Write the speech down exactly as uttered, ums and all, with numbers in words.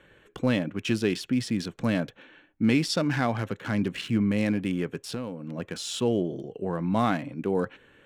plant, which is a species of plant, may somehow have a kind of humanity of its own, like a soul or a mind, or